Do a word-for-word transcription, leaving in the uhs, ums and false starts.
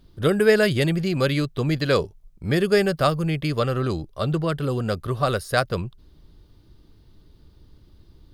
రెండువేల ఎనిమిది మరియు తొమ్మిదిలో మెరుగైన తాగునీటి వనరులు అందుబాటులో ఉన్న గృహాల శాతం